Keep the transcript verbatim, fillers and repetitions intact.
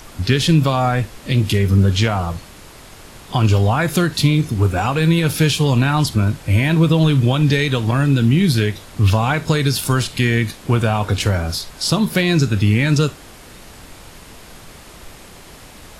Dish and Vi, and gave him the job. On July thirteenth, without any official announcement, and with only one day to learn the music, Vi played his first gig with Alcatraz. Some fans at the De Anza